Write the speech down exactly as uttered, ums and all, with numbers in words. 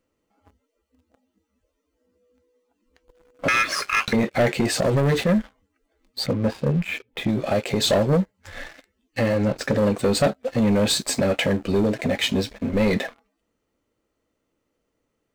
iksolver right here. So message to iksolver, and that's going to link those up, and you notice it's now turned blue and the connection has been made.